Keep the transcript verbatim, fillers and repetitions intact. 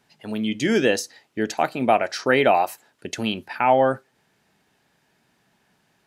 And when you do this, you're talking about a trade-off between power